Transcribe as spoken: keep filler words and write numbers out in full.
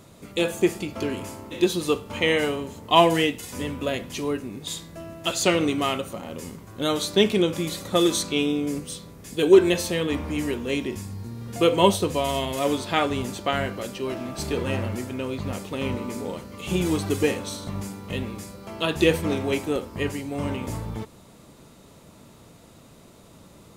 F fifty-three. This was a pair of all red and black Jordans. I certainly modified them. And I was thinking of these color schemes that wouldn't necessarily be related. But most of all, I was highly inspired by Jordan and still am, even though he's not playing anymore. He was the best. And I definitely wake up every morning